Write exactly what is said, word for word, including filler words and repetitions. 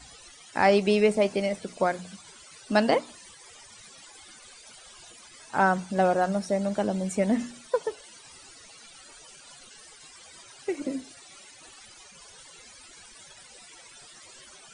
Ahí vives, ahí tienes tu cuarto. ¿Mande? Ah, la verdad no sé, nunca lo mencionas.